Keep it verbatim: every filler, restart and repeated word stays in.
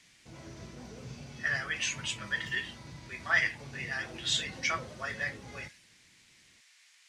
Had our instruments permitted it, we may have been able to see the trouble way back when.